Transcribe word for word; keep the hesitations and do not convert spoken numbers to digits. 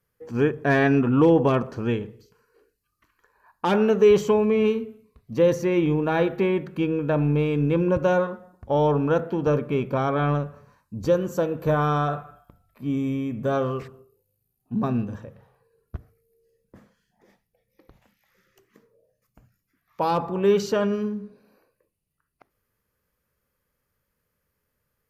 And low birth rate. अन्य देशों में जैसे यूनाइटेड किंगडम में निम्न दर और मृत्यु दर के कारण जनसंख्या की दर मंद है। पॉपुलेशन